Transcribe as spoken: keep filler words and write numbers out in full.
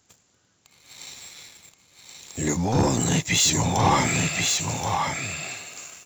Любовное письмо, любовное письмо.